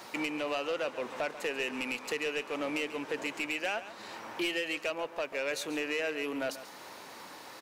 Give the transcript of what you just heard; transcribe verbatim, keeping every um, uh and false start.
innovadora por parte del Ministerio de Economía y Competitividad y dedicamos, para que hagáis una idea, de unas